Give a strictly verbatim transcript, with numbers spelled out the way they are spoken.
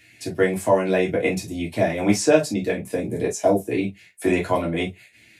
to bring foreign labour into the U K. And we certainly don't think that it's healthy for the economy